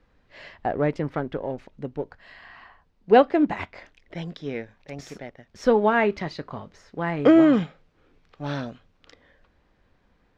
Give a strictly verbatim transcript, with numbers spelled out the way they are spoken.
uh, right in front of the book. Welcome back. Thank you. Thank you, Betha. So why Tasha Cobbs? Why? Mm. why? Wow.